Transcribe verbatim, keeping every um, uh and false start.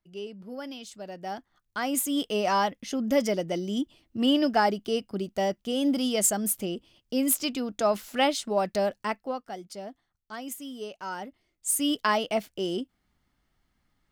ಗೆ ಭುವನೇಶ್ವರದ ಐಸಿಎಆರ್ ಶುದ್ಧಜಲದಲ್ಲಿ ಮೀನುಗಾರಿಕೆ ಕುರಿತ ಕೇಂದ್ರೀಯ ಸಂಸ್ಥೆ institute of fresh water aquaculture ICAR CIFA